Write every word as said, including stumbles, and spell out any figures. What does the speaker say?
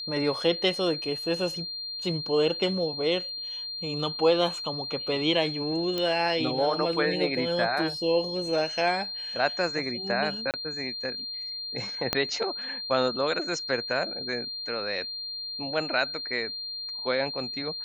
medio ojete eso de que estés así sin poderte mover y no puedas como que pedir ayuda y No, nada no más lo puedes ni único que ven gritar. tus ojos, ajá. Tratas de Así gritar, una- tratas de gritar. De hecho, cuando logras despertar dentro de un buen rato que juegan contigo,